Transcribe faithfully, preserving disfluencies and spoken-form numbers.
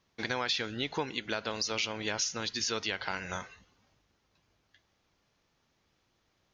Ciągnęła się nikłą i bladą zorzą jasność zodjakalna.